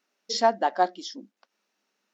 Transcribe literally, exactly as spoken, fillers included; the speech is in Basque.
Interesa dakarkizu.